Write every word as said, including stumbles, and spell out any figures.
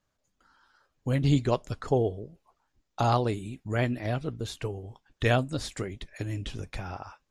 When he got the call, Ali ran out of the store, down the street and into the car.